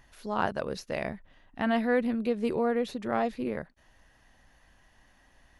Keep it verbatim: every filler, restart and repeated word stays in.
fly that was there, and I heard him give the order to drive here.